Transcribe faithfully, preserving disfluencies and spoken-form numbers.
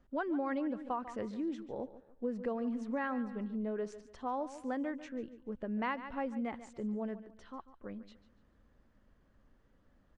One morning the fox, as usual, was going his rounds when he noticed a tall, slender tree with a magpie's nest in one of the top branches.